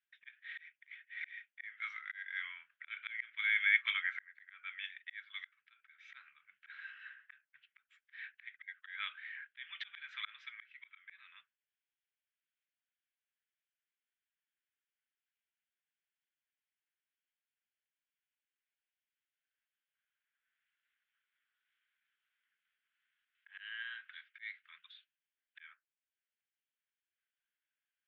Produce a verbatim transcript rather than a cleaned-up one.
Entonces, eh, alguien por ahí me dijo lo que significa también, y es lo que tú estás pensando. Entonces, hay que tener cuidado. Hay muchos venezolanos en México también, ¿o no? Ah, perfecto. Entonces, ya.